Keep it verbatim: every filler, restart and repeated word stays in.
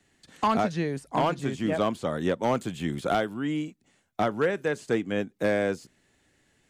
On to I, Jews. On, on to Jews. Jews yep. I'm sorry. Yep. On to Jews. I read. I read that statement as